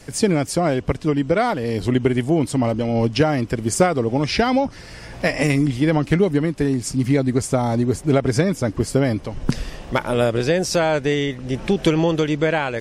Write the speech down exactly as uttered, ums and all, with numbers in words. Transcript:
Sezione nazionale del Partito Liberale, su Liberi tivù, insomma, l'abbiamo già intervistato, lo conosciamo, e, e gli chiediamo anche lui ovviamente il significato di questa, di questa, della presenza in questo evento. Ma la presenza di, di tutto il mondo liberale